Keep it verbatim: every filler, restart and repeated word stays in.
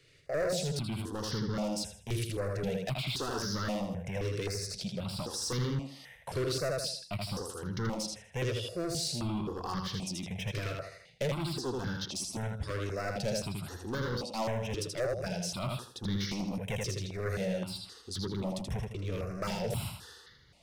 all sorts of different mushroom blends if you are doing exercise, as I am on a daily basis to keep myself sane. Cordyceps, excellent for endurance. They have a whole slew of options that you can check out. Every single batch is third-party lab tested for heavy metals, allergens, all the bad stuff to make sure what gets into your hands is what you want to put in your mouth.